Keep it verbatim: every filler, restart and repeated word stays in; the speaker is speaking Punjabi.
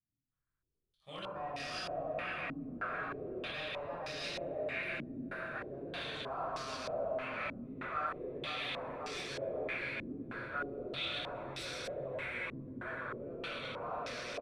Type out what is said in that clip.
ਹੁਣ